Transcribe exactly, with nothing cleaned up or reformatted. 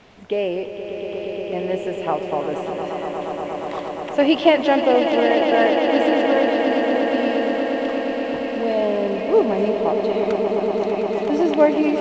gate, and this is how tall this is. So he can't jump over it, but this is where he when, ooh, my knee popped. This is where he